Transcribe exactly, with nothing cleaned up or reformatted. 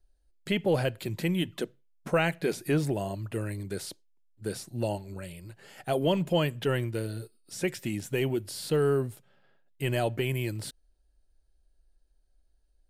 people had continued to practice Islam during this this long reign. At one point during the sixties, they would serve in Albanian